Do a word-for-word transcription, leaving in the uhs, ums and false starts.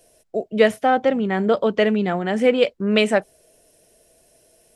u- ya estaba terminando o terminaba una serie, me sacaba